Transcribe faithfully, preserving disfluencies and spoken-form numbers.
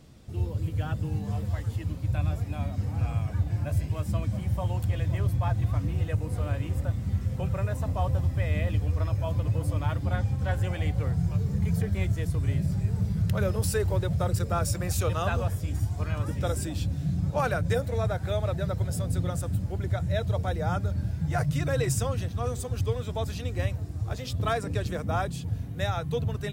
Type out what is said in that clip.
Ligado ao partido que está na, na, na situação aqui, falou que ele é Deus, Pátria e Família, bolsonarista, comprando essa pauta do P L, comprando a pauta do Bolsonaro para trazer o eleitor. O que, que o senhor tem a dizer sobre isso? Olha, eu não sei qual deputado que você está se mencionando. Deputado Assis. Assis. Deputado Assis. Olha, dentro lá da Câmara, dentro da Comissão de Segurança Pública, é atrapalhada. E aqui na eleição, gente, nós não somos donos do voto de ninguém. A gente traz aqui as verdades, né? Todo mundo tem